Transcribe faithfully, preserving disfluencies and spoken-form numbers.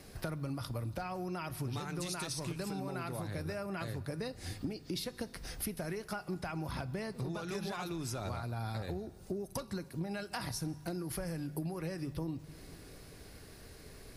اقترب من المخبر نتاعو ونعرفوا الجد ونعرفوا خدم ونعرفوا كذا ونعرفوا كذا، مي يشكك في طريقه نتاع محاباه وباقي على الوزاره. وعلى وقلت لك من الاحسن انه فاهم الامور هذه